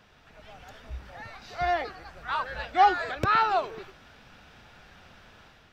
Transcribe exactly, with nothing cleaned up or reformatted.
¡Ey! ¡Calmado!